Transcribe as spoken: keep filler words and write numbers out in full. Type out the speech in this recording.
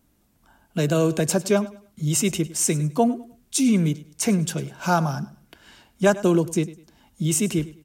嚟到第七章，以斯帖成功誅滅清除哈曼。一到六節，以斯帖